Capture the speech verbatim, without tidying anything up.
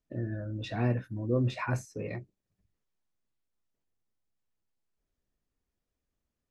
آه، مش عارف الموضوع، مش حاسه يعني.